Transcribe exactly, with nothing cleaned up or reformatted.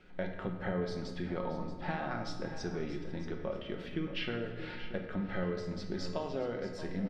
at comparisons to your own past, that's the way you think about your future, at comparisons with others, it's the